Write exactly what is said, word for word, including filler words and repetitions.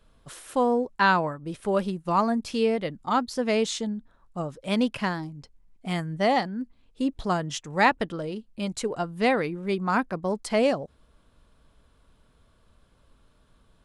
a full hour before he volunteered an observation of any kind, and then he plunged rapidly into a very remarkable tale.